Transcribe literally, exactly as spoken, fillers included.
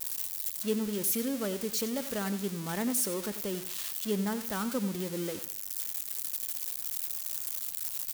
என்னுடைய சிறு வயது செல்ல பிராணியின் மரண சோகத்தை என்னால் தாங்க முடியவில்லை.